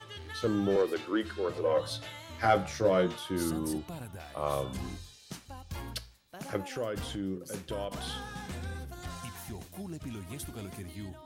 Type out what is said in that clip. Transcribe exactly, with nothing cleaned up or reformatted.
some more of the Greek Orthodox have tried to um, have tried to adopt. Οι πιο cool επιλογές του καλοκαιριού